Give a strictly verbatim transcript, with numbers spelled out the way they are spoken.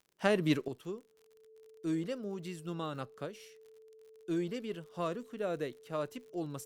Her bir otu öyle muciznuma nakkaş, öyle bir harikulade katip olması